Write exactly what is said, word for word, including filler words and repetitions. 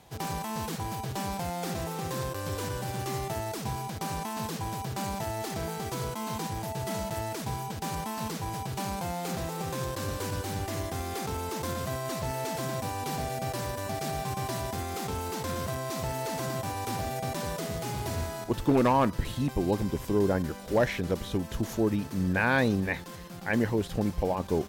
What's going on, people? Welcome to Throw Down Your Questions, episode two forty-nine. I'm your host, Tony Polanco,